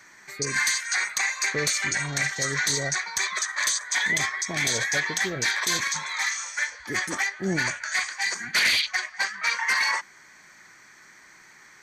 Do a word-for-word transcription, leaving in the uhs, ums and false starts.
First, uh, service here. Yeah, some motherfucker, do it. Do it. Mm.